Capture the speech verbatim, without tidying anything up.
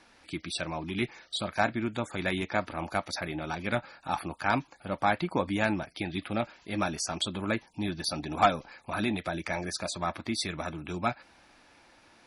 KP Sharma ओलीले सरकार विरूद्ध फैलाइएका भ्रमका पछाडि नलागेर आफ्नो काम र पार्टीको अभियानमा केन्द्रित हुन एमाले सांसदहरूलाई निर्देशन दिनुभयो। उहाँले नेपाली कांग्रेसका सभापति शेरबहादुर देउवा